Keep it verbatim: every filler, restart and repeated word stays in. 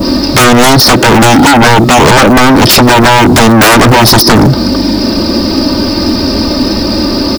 They mean separately, it will be a lot more actionable than the other system.